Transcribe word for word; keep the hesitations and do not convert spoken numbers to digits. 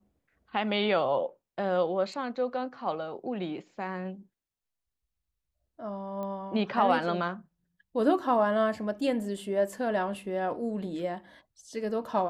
还没有。呃，我上周刚考了物理三，哦，你考还没准，完了吗？我都考完了，什么电子学、测量学、物理，这个都考完